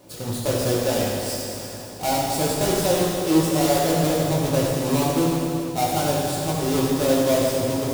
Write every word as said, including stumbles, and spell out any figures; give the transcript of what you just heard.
from Specsavers Games. Um, so Specsavers is uh, going to be a company based in London. I found it just a couple of years ago by some